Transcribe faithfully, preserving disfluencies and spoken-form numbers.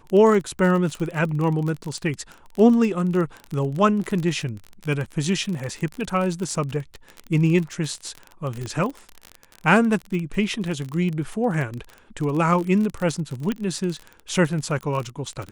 or experiments with abnormal mental states only under the one condition that a physician has hypnotized the subject in the interests of his health, and that the patient has agreed beforehand to allow in the presence of witnesses certain psychological studies.